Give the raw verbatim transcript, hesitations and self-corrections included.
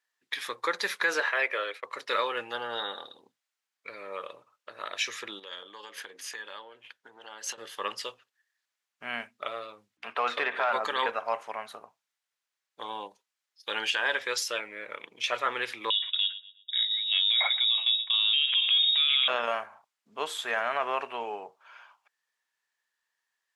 فكرت في كذا حاجة، فكرت الأول إن أنا آه، أشوف اللغة الفرنسية الأول، لأن أنا عايز أسافر فرنسا. امم آه، انت قلت لي فعلا فبفكر قبل أهو. كده حوار فرنسا ده. اه فأنا مش عارف يا اسطى، يعني مش عارف أعمل إيه في اللغة. آه بص، يعني انا برضو